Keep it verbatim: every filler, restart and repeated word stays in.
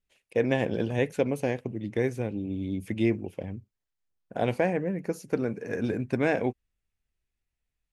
كأن اللي هيكسب مثلا هياخد الجايزة اللي في جيبه، فاهم؟ انا فاهم يعني قصة الان- الانتماء.